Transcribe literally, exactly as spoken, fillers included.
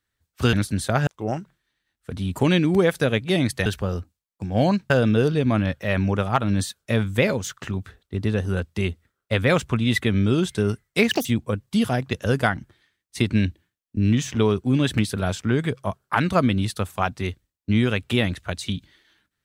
Frederiksen så havde... Godmorgen. Fordi kun en uge efter regeringsdagsbrevet, godmorgen, havde medlemmerne af Moderaternes erhvervsklub, det er det, der hedder det erhvervspolitiske mødested, eksklusiv og direkte adgang til den nyslåede udenrigsminister Lars Løkke og andre ministre fra det nye regeringsparti.